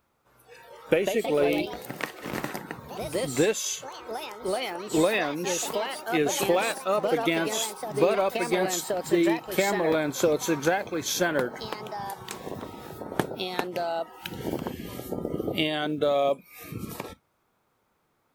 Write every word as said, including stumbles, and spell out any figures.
Basically, this, this lens, lens is flat up, is flat against, up against, against butt up against the, so exactly camera centered. lens, so it's exactly centered. And, uh, and, uh, and uh,